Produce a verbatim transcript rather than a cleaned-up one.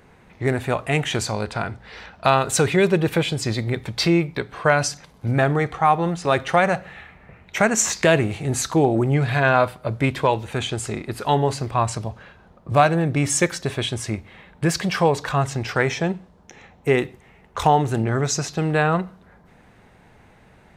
You're going to feel anxious all the time. Uh, so here are the deficiencies. You can get fatigued, depressed, memory problems. Like try to, try to study in school when you have a B twelve deficiency. It's almost impossible. Vitamin B six deficiency. This controls concentration. It calms the nervous system down.